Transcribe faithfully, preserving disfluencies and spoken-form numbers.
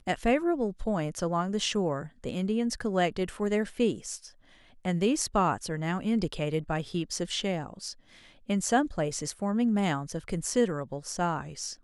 At favorable points along the shore, the Indians collected for their feasts, and these spots are now indicated by heaps of shells, in some places forming mounds of considerable size.